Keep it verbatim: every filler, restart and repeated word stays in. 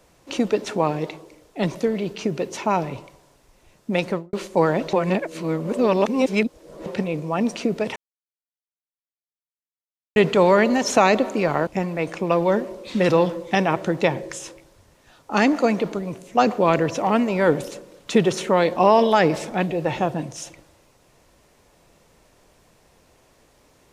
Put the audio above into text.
cubits wide and thirty cubits high. Make a roof for it, opening one cubit. Put a door in the side of the ark and make lower, middle, and upper decks. I'm going to bring floodwaters on the earth to destroy all life under the heavens.